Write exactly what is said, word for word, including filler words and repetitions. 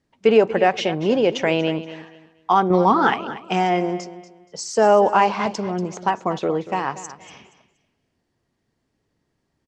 video production, media training online. And so I had to learn these platforms really fast.